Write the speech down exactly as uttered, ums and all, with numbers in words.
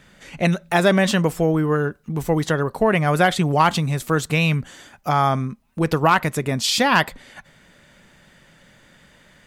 And as I mentioned before we were before we started recording, I was actually watching his first game um, with the Rockets against Shaq.